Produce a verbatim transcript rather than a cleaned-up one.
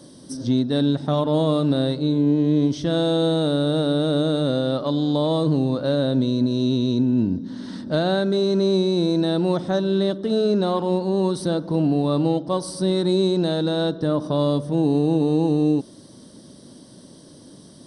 المسجد الحرام إن شاء الله آمنين آمنين محلقين رؤوسكم ومقصرين لا تخافون